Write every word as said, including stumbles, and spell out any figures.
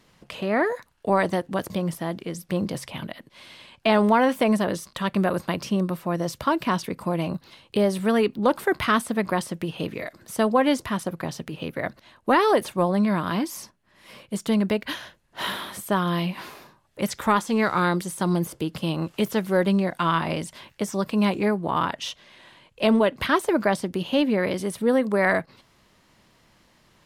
care or that what's being said is being discounted. And one of the things I was talking about with my team before this podcast recording is really look for passive-aggressive behavior. So what is passive-aggressive behavior? Well, it's rolling your eyes. It's doing a big sigh. It's crossing your arms as someone's speaking. It's averting your eyes. It's looking at your watch. And what passive-aggressive behavior is, is really where